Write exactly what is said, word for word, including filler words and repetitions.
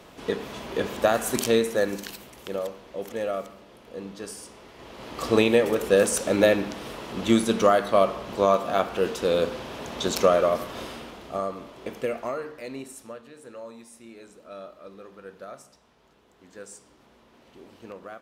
If if that's the case, then, you know, open it up and just clean it with this, and then use the dry cloth cloth after to just dry it off. Um, if there aren't any smudges and all you see is a, a little bit of dust, you just, you know, wrap